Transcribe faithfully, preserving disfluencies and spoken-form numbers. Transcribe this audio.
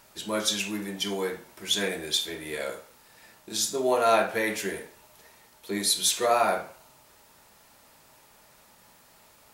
as much as we've enjoyed presenting this video. This is the One-Eyed Patriot. Please subscribe.